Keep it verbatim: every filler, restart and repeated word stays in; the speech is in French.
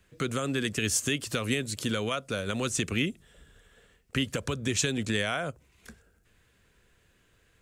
peut te vendre de l'électricité qui te revient du kilowatt la, la moitié prix, puis que t'as pas de déchets nucléaires,